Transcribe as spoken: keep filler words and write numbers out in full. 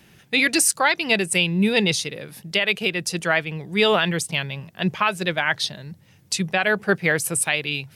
But you're describing it as a new initiative dedicated to driving real understanding and positive action to better prepare society